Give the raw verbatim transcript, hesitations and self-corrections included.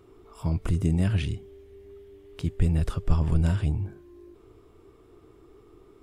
rempli d'énergie qui pénètre par vos narines.